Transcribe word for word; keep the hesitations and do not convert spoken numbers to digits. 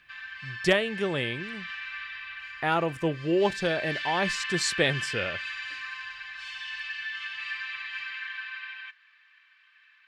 dangling out of the water and ice dispenser.